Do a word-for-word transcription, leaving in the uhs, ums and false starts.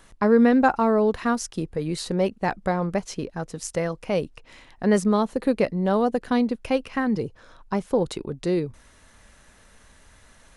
I remember our old housekeeper used to make that Brown Betty out of stale cake, and as Martha could get no other kind of cake handy, I thought it would do.